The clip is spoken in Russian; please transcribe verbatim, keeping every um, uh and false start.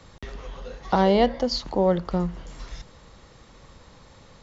а это сколько